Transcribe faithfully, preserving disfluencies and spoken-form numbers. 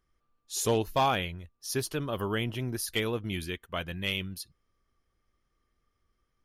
Solfaing, system of arranging the scale of music by the names